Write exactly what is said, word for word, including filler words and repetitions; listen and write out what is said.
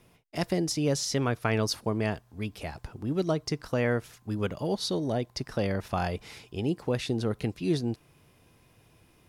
F N C S semifinals format recap. We would like to clarify. We would also like to clarify any questions or confusion